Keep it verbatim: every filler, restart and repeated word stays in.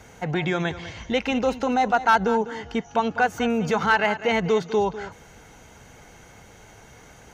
Video में। लेकिन दोस्तों मैं बता दूं कि पंकज सिंह जहां रहते हैं दोस्तों